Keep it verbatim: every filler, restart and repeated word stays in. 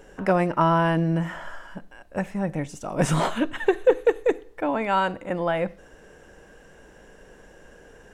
going on. I feel like there's just always a lot going on in life.